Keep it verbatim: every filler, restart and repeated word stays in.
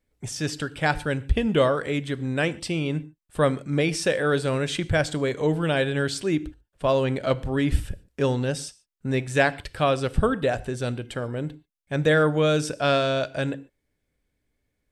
Sister Catherine Pindar, age of nineteen, from Mesa, Arizona. She passed away overnight in her sleep following a brief illness, and the exact cause of her death is undetermined. And there was uh, an